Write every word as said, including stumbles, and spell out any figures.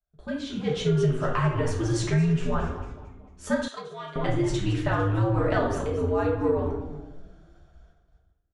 The place she had chosen for Agnes was a strange one, such a one as is to be found nowhere else in the wide world.